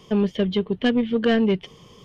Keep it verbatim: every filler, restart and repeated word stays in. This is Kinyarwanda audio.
yamusabye kutabivuga ndetse